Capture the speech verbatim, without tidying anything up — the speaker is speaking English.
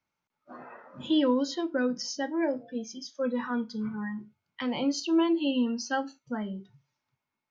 He also wrote several pieces for the hunting horn, an instrument he himself played.